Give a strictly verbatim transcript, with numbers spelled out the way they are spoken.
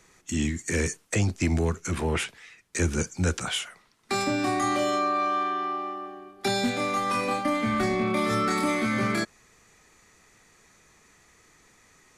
E uh, em Timor a voz é da Natasha.